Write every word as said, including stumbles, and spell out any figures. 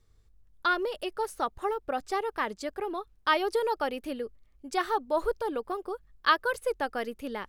ଆମେ ଏକ ସଫଳ ପ୍ରଚାର କାର୍ଯ୍ୟକ୍ରମ ଆୟୋଜନ କରିଥିଲୁ, ଯାହା ବହୁତ ଲୋକଙ୍କୁ ଆକର୍ଷିତ କରିଥିଲା।